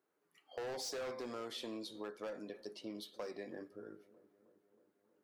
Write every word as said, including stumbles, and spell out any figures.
Wholesale demotions were threatened if the team's play didn't improve.